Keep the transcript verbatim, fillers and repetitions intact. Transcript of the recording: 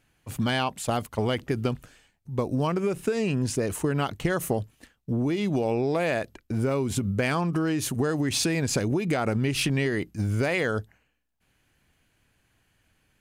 of maps. I've collected them. But one of the things that if we're not careful, we will let those boundaries where we're seeing and say, we got a missionary there.